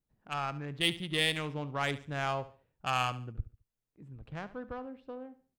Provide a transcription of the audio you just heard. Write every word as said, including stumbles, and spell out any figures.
Um, and then J T Daniels on rights now. Um, the, is the McCaffrey brother still there?